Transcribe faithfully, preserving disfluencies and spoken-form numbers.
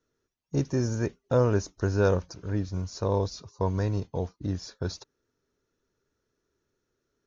It is the earliest preserved written source for many of its historians.